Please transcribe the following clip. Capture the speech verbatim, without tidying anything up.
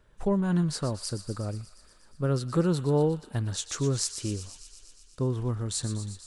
Poor man himself, said Bhagari, but as good as gold and as true as steel. Those were her similes.